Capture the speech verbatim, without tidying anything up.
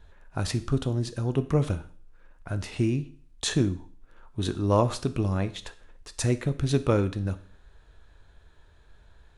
as he put on his elder brother, and he, too, was at last obliged to take up his abode in the